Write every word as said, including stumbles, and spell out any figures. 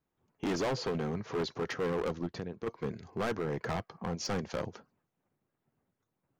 He is also known for his portrayal of Lieutenant Bookman, library cop, on Seinfeld.